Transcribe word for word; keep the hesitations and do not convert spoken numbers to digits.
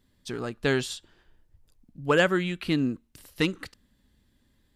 Or like there's whatever you can think